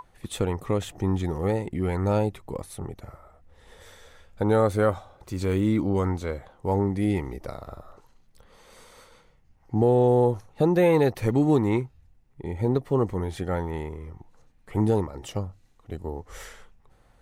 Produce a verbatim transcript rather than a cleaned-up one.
피처링 크러쉬 빈지노의 You and I 듣고 왔습니다. 안녕하세요. 디제이 우원재 웡디입니다. 뭐 현대인의 대부분이 이 핸드폰을 보는 시간이 굉장히 많죠. 그리고